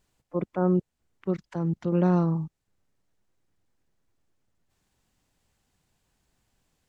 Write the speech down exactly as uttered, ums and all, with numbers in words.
por tan, por tanto lado.